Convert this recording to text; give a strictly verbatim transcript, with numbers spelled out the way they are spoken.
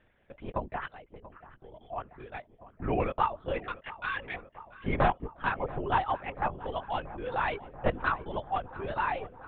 ที่ต้องการอะไรที่ต้องการตัวละครคืออะไรรู้หรือเปล่าเคยทำกันบ้านไหมที่บอกทุกครั้งว่าฟูลไลน์ออฟแอคชั่นตัวละครคืออะไรเส้นทางตัวละครคืออะไร